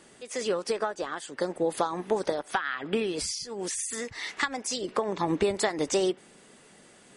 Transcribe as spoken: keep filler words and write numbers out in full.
这次由最高检察署跟国防部的法律事务司他们自己共同编撰的这一